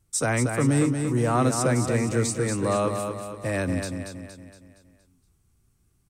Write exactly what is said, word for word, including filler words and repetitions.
sang, sang for me. For me. Rihanna, Rihanna sang Dangerously in Love, and, and